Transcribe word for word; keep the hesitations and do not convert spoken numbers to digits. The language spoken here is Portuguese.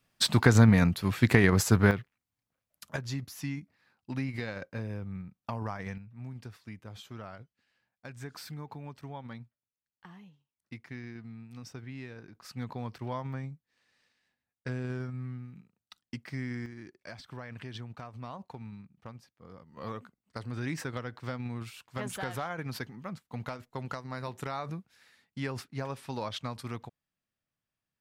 do casamento, fiquei eu a saber, a Gypsy liga um, ao Ryan, muito aflita, a chorar, a dizer que sonhou com outro homem. Ai. E que não sabia, que sonhou com outro homem. Um, e que acho que o Ryan reagiu um bocado mal, como, pronto, estás-me a dizer isso, agora que vamos, que vamos casar. casar e não sei, pronto, ficou um bocado, ficou um bocado mais alterado. E, ele, e ela falou, acho que na altura, com